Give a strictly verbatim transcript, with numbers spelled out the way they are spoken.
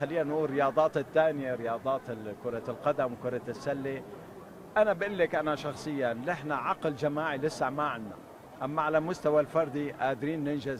خلينا نقول الرياضات الثانية، رياضات كرة القدم وكرة السلة، أنا بقول لك أنا شخصيا نحن عقل جماعي لسه ما عندنا، أما على مستوى الفردي قادرين ننجز